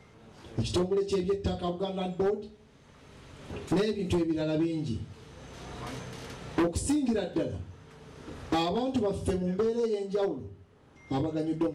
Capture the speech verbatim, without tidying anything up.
ekitongole ky'ebyettaka Buganda Land Board n'ebintu ebirala bingi. Okusingira ddala abantu baffe mu mbeera ey'enjawulo abaganyuddwa